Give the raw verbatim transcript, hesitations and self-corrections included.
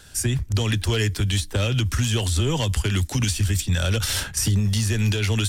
C'est dans les toilettes du stade, plusieurs heures après le coup de sifflet final. Si une dizaine d'agents de